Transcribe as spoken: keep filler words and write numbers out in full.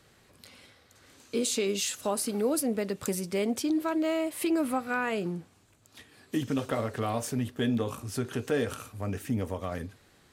Ich ich Francinosen bei der Präsidentin van der Fingerverein. Ich bin doch Cara Klaassen, ich bin doch Sekretär van der Fingerverein.